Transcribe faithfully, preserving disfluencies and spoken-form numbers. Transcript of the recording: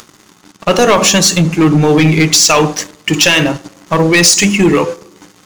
Other options include moving it south to China or west to Europe.